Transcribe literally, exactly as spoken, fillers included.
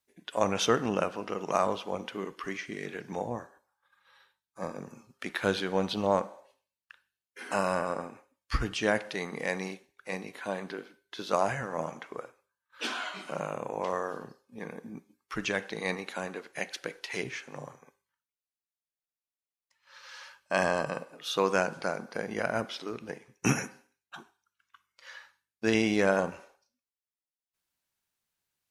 on a certain level, it allows one to appreciate it more. Um, because if one's not uh, projecting any any kind of desire onto it, uh, or you know, projecting any kind of expectation on it. Uh, so that, that, that, yeah, absolutely. the, uh,